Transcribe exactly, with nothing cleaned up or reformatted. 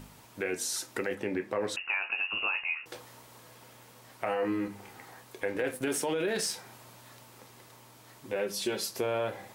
that's connecting the power supply. Um, and that's, that's all it is. That's just uh,